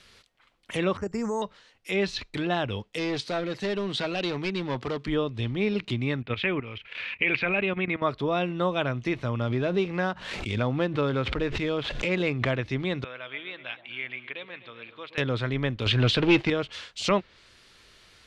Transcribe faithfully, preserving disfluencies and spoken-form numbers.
El objetivo es claro, establecer un salario mínimo propio de mil quinientos euros. El salario mínimo actual no garantiza una vida digna y el aumento de los precios, el encarecimiento de la vivienda y el incremento del coste de los alimentos y los servicios son